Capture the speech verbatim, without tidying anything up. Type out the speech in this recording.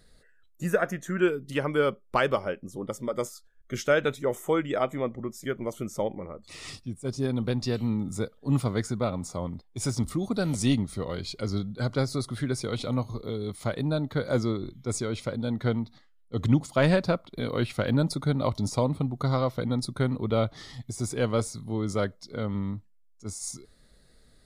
Diese Attitüde, die haben wir beibehalten so. Und das, das gestaltet natürlich auch voll die Art, wie man produziert und was für einen Sound man hat. Jetzt seid ihr eine Band, die hat einen sehr unverwechselbaren Sound. Ist das ein Fluch oder ein Segen für euch? Also habt hast du das Gefühl, dass ihr euch auch noch äh, verändern könnt, also dass ihr euch verändern könnt, äh, genug Freiheit habt, äh, euch verändern zu können, auch den Sound von Bukahara verändern zu können? Oder ist das eher was, wo ihr sagt, ähm, das